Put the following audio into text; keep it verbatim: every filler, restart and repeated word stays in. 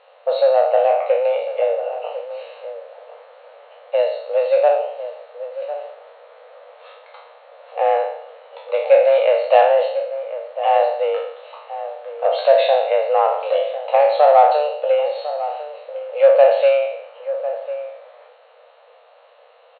personal connectivity is, is visible and the kidney is damaged as the obstruction is not clear. Thanks for watching. Please, you can see, you can see